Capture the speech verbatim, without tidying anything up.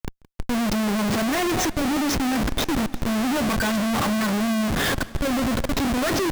Если вам понравится, я буду снимать такие видео по каждому обновлению, которые будут очень